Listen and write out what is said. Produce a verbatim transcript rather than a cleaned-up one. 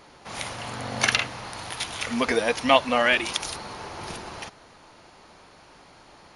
And look at that, it's melting already.